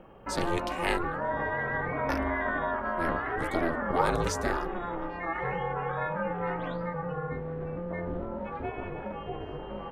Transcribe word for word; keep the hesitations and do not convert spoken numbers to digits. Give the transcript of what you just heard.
so you can, uh, you know, we've got to write a list out.